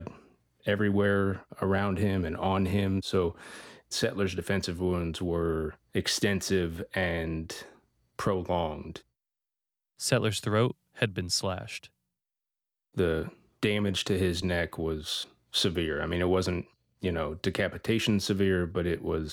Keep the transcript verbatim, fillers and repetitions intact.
everywhere around him and on him. So Settler's defensive wounds were extensive and prolonged. Settler's throat had been slashed. The damage to his neck was severe. I mean, it wasn't, you know, decapitation severe, but it was